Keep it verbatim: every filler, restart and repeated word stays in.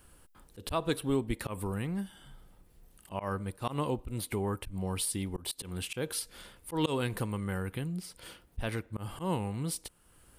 The topics we will be covering are Meccano opens door to more C-word stimulus checks for low-income Americans, Patrick Mahomes